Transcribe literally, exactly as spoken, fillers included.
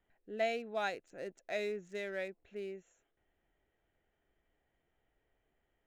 Lay white at oh zero, please.